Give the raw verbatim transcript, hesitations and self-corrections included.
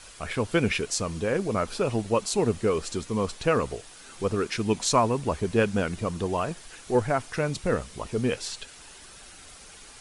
I shall finish it some day when I've settled what sort of ghost is the most terrible, whether it should look solid like a dead man come to life, or half transparent like a mist.